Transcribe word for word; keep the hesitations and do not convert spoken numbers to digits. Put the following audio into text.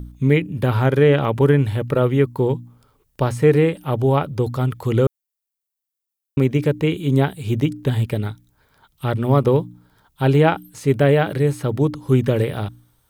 ᱢᱤᱫ ᱰᱟᱦᱟᱨ ᱨᱮ ᱟᱵᱚᱨᱮᱱ ᱦᱮᱯᱨᱟᱣᱤᱭᱟᱹ ᱠᱚ ᱯᱟᱥᱮᱨᱮ ᱟᱵᱚᱣᱟᱜ ᱫᱳᱠᱟᱱ ᱠᱷᱩᱞᱟᱹᱣ ᱤᱫᱤ ᱠᱟᱛᱮ ᱤᱧᱟᱹᱜ ᱦᱤᱸᱫᱤᱡ ᱛᱟᱦᱮᱸ ᱠᱟᱱᱟ ᱟᱨ ᱱᱚᱶᱟ ᱫᱚ ᱟᱞᱮᱭᱟᱜ ᱥᱮᱫᱟᱭᱟᱜ ᱨᱮ ᱥᱟᱹᱵᱩᱫ ᱦᱩᱭ ᱫᱟᱲᱮᱭᱟᱜᱼᱟ ᱾